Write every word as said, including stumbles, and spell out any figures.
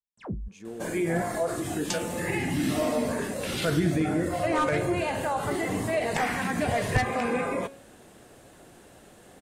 जो फ्री है और स्पेशल सर्विस देंगे। तो यहाँ पे कोई ऐसा ऑफर है जिससे कस्टमर जो अट्रैक्ट होंगे?